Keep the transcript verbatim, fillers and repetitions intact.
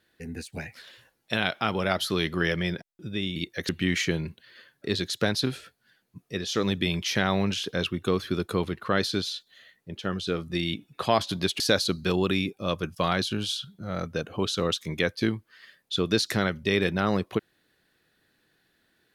in this way. And I, I would absolutely agree. I mean, the attribution is expensive. It is certainly being challenged as we go through the COVID crisis in terms of the cost of accessibility of advisors uh, that wholesalers can get to. So this kind of data not only puts